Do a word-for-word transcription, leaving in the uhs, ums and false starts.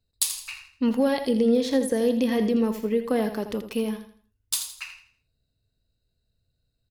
Mvua ilinyesha zaidi hadi mafuriko yakatokea.